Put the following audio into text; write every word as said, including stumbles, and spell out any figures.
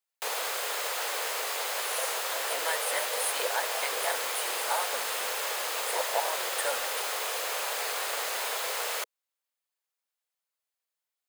In my fantasy, I can guarantee harmony for all eternity.